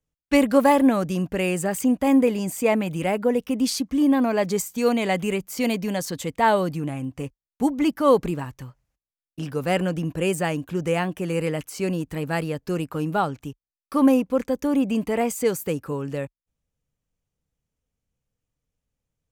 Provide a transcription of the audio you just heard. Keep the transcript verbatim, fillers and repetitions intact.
Per governo d'impresa si intende l'insieme di regole che disciplinano la gestione e la direzione di una società o di un ente, pubblico o privato. Il governo d'impresa include anche le relazioni tra i vari attori coinvolti, come i portatori di interesse o stakeholder,